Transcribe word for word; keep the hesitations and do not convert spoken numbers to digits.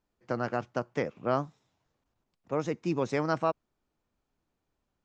una carta a terra. Però se tipo sei una fabbrica